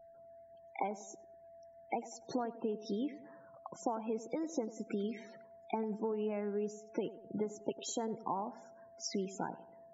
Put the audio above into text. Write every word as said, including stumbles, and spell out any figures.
as exploitative for his insensitive and voyeuristic depiction of suicide.